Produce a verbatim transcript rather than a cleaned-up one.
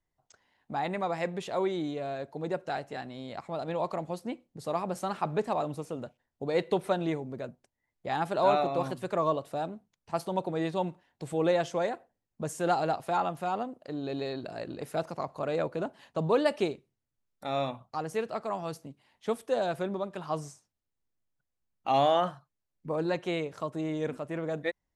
مع اني ما بحبش قوي آه، الكوميديا بتاعت يعني احمد امين واكرم حسني بصراحه، بس انا حبيتها بعد المسلسل ده وبقيت توب فان ليهم بجد. يعني انا في اه الاول كنت واخد اه فكره غلط، فاهم؟ كنت حاسس ان هم كوميديتهم طفوليه شويه، بس لا لا فعلا فعلا ال- ال- ال- الافيهات كانت عبقريه وكده. طب بقول لك ايه، اه على سيره اكرم حسني، شفت آه، فيلم بنك الحظ؟ اه بقول لك ايه، خطير خطير بجد.